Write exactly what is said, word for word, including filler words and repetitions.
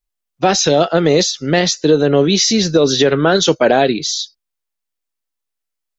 Va ser, a més, mestre de novicis dels Germans Operaris.